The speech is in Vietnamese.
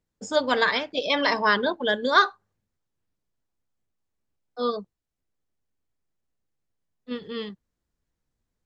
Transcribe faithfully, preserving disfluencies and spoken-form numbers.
xương còn lại ấy, thì em lại hòa nước một lần nữa. Ừ. Ừ. Ừ.